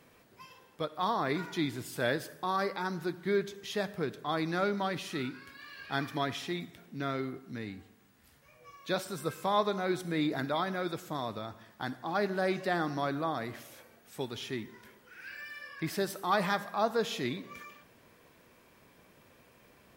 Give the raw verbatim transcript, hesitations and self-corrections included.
But I, Jesus says, I am the good shepherd. I know my sheep, and my sheep know me. Just as the Father knows me, and I know the Father, and I lay down my life for the sheep. He says, I have other sheep